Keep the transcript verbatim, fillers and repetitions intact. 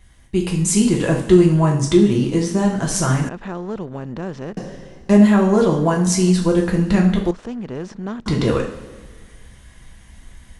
Be conceited of doing one's duty is then a sign of how little one does it, and how little one sees what a contemptible thing it is not to do it.